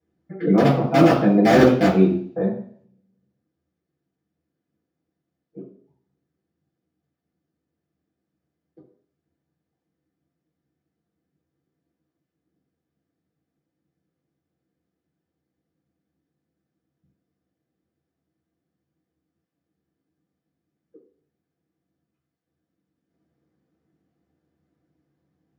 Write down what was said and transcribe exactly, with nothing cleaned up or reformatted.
اللي انا بفهمه عشان اللعيبه مش فاهمين، فاهم؟